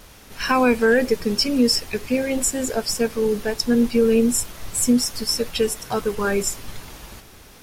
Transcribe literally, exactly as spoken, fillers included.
However, the continuous appearances of several Batman villains seems to suggest otherwise.